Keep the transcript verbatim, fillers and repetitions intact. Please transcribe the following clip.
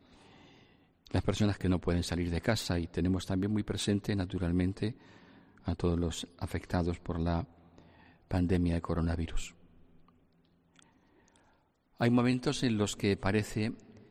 las personas que no pueden salir de casa, y tenemos también muy presente, naturalmente, a todos los afectados por la pandemia de coronavirus. Hay momentos en los que parece